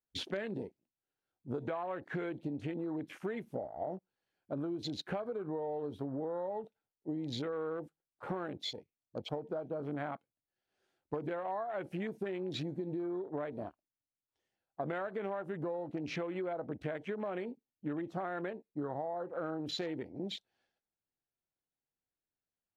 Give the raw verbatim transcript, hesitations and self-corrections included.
spending. The dollar could continue its free fall and lose its coveted role as the world reserve currency. Let's hope that doesn't happen. But there are a few things you can do right now. American Hartford Gold can show you how to protect your money, your retirement, your hard-earned savings.